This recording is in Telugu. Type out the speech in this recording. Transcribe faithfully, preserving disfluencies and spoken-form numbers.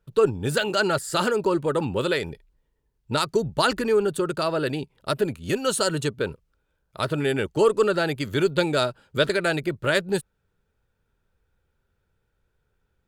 తో నిజంగా నా సహనం కోల్పోవడం మొదలయ్యింది. నాకు బాల్కనీ ఉన్న చోటు కావాలని అతనికి ఎన్నోసార్లు చెప్పాను, అతను నేను కోరుకున్నదానికి విరుద్ధంగా వెతకడానికి ప్రయత్నిస్